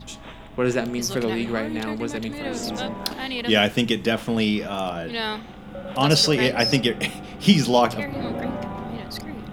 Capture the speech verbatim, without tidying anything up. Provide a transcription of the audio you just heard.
What does that mean for the league right now? What does that mean for the season? I need him. Yeah, I think it definitely. Uh, you know, honestly, it, I think it. He's locked.